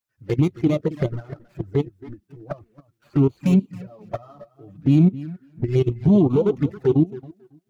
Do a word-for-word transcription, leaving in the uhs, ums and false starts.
ומתחילת השנה, שזה מטורף, שלושים וארבעה עובדים נהרגו, לא רק נפטרו,